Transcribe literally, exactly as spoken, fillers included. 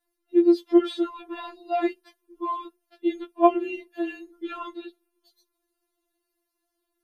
It is personally man light to God in the body and beyond it.